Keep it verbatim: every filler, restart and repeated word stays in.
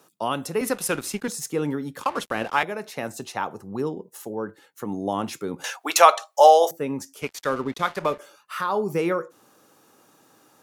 On today's episode of Secrets to Scaling Your E-commerce Brand, I got a chance to chat with Will Ford from LaunchBoom. We talked all things Kickstarter. We talked about how they are